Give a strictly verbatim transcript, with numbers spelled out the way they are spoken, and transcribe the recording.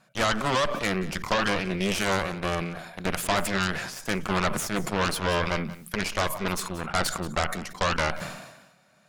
Yeah, I grew up in Jakarta, Indonesia, and then I did a five-year stint growing up in Singapore as well, and then finished off middle school and high school back in Jakarta.